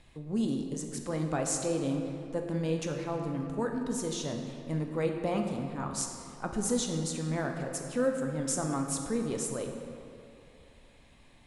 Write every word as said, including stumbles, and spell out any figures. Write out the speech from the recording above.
We is explained by stating that the Major held an important position in the great banking house, a position Mister Merrick had secured for him some months previously.